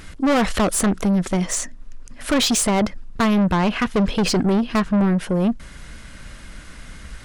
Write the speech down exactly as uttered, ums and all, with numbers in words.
Laura felt something of this, for she said, by and by, half impatiently, half mournfully,